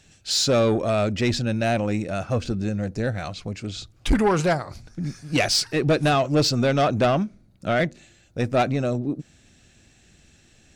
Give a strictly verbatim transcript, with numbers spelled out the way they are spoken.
So uh, Jason and Natalie uh, hosted dinner at their house, which was... Two doors down. Yes. But now, listen, they're not dumb, all right? They thought, you know...